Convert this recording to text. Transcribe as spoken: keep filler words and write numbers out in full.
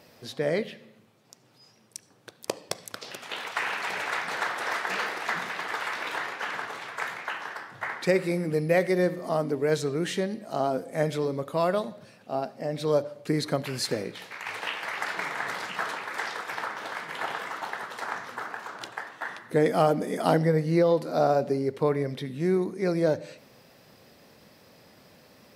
the stage. Taking the negative on the resolution, uh, Angela McArdle. Uh, Angela, please come to the stage. Okay, um, I'm going to yield uh, the podium to you, Ilya.